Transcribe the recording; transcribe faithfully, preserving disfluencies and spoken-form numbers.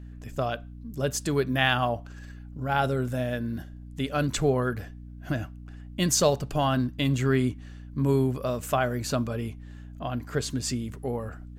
They thought, let's do it now rather than the untoward well, insult upon injury move of firing somebody on Christmas Eve or